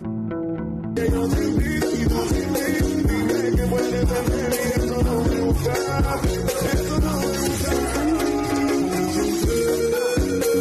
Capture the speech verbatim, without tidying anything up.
Que yo te invito y tú sin dime que puedes tener y eso no me gusta, eso no me gusta.